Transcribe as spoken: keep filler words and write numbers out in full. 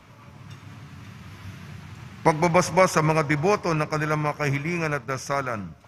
Pagbabasbas sa mga deboto ng kanilang mga kahilingan at dasalan.